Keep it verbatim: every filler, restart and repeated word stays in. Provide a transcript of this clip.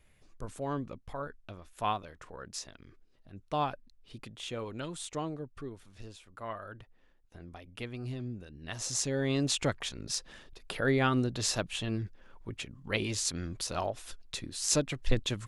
performed the part of a father towards him, and thought he could show no stronger proof of his regard than by giving him the necessary instructions to carry on the deception which had raised himself to such a pitch of